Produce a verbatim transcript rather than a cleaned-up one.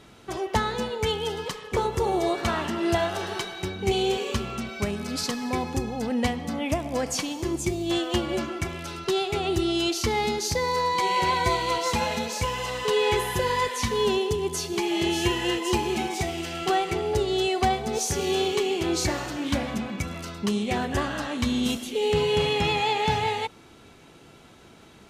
情景夜已深深，夜色凄凄，问一问心上人，你要哪一天？